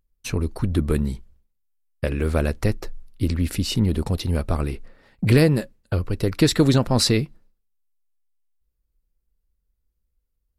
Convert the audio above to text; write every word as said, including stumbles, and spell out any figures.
sur le coude de Bonnie. Elle leva la tête et lui fit signe de continuer à parler. « Glenn, reprit-elle, qu'est-ce que vous en pensez »